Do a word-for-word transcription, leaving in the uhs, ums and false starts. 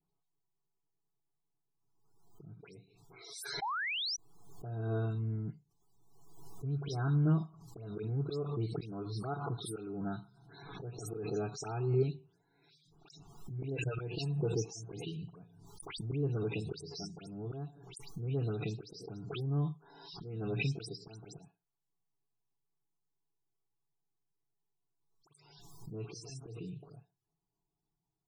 Ok. Um, in che anno è avvenuto il primo sbarco sulla Luna? Questa pure te la tagli. millenovecentosessantacinque, millenovecentosessantanove, millenovecentosessantuno, millenovecentosessantatré. Nel sessantacinque.